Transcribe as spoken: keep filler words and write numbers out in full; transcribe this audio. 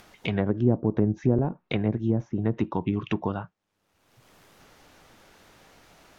Energia potentziala energia zinetiko bihurtuko da.